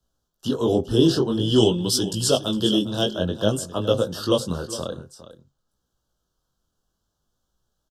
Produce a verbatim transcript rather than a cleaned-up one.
Die Europäische Union muss in dieser Angelegenheit eine ganz andere Entschlossenheit zeigen.